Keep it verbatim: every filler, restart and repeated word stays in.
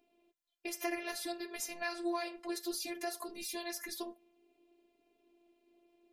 Esta relación de mecenazgo ha impuesto ciertas condiciones que son